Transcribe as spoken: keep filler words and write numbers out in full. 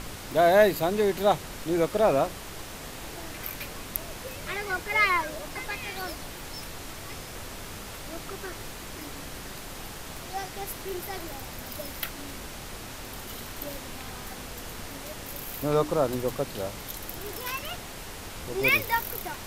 సంజయ్ ఇట్రా నీది ఒక్కరాదా నువ్వు ఒక్కరా నీకు ఒక్కచ్చురా